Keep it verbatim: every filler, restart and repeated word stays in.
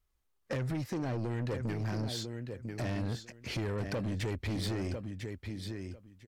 everything I learned at Newhouse and here at W J P Z